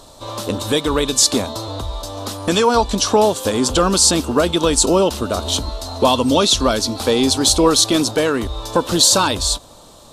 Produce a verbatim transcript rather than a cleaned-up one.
invigorated skin. In the oil control phase, Dermasync regulates oil production, while the moisturizing phase restores skin's barrier for precise,